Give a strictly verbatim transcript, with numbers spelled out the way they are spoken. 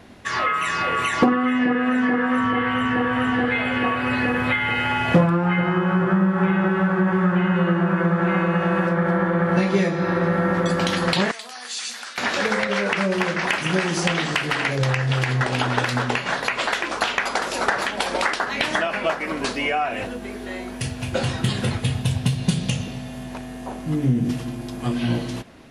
Thank you. Not fucking the D I. Hmm. Okay.